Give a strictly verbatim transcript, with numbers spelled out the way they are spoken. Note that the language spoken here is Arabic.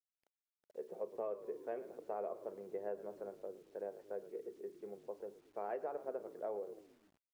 تحطها فاهم تحطها على اكتر من جهاز مثلا، فبالتالي هتحتاج اس اس دي منفصل. فعايز اعرف هدفك الاول،